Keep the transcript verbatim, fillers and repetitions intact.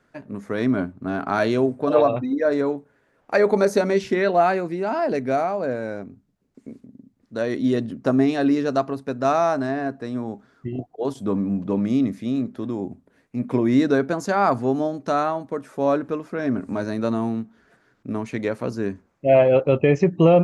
no Framer, né? Aí eu, quando eu Aham. abri, aí eu, aí eu comecei a mexer lá, eu vi, ah, é legal, é... Daí, e é de- também ali já dá para hospedar, né? Tem o, o Sim. host, dom- domínio, enfim, tudo incluído. Aí eu pensei, ah, vou montar um portfólio pelo Framer, mas ainda não, não cheguei a fazer. É, eu, eu tenho esse plano